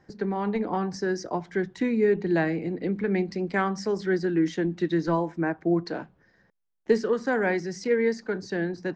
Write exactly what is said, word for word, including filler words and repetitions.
demanding answers after a two-year delay in implementing Council's resolution to dissolve MapWater. This also raises serious concerns that